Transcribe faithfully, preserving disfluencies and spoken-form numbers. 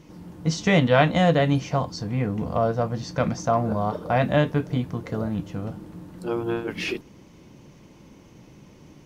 It's strange, I ain't heard any shots of you, or have I just got my sound low? I ain't heard the people killing each other. I haven't heard shit.